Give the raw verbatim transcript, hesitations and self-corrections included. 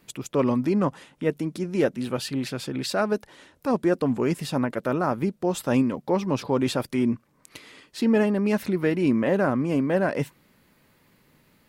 στο Λονδίνο για την κηδεία της βασίλισσας Ελισάβετ, τα οποία τον βοήθησαν να καταλάβει πώς θα είναι ο κόσμος χωρίς αυτήν. Σήμερα είναι μια θλιβερή ημέρα, μια ημέρα εθ...